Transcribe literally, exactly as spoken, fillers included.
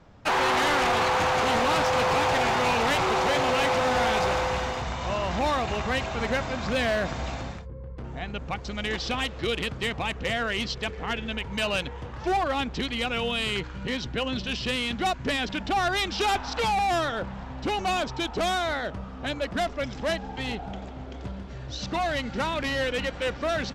He lost the bucket and rolled right between the legs of the horizon. A horrible break for the Griffins there. And the puck's on the near side. Good hit there by Perry. Stepped hard into McMillan. Four on two the other way. Here's Billings to Shane. Drop pass. Tatar in. Shot. Score! Tomas Tatar. And the Griffins break the scoring drought here. They get their first.